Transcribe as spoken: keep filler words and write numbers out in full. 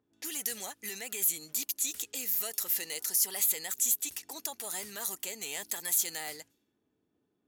Tous les deux mois, le magazine Diptyque est votre fenêtre sur la scène artistique contemporaine marocaine et internationale.